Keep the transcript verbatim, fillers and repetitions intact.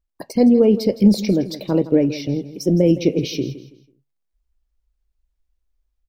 Attenuator instrument calibration is a major issue.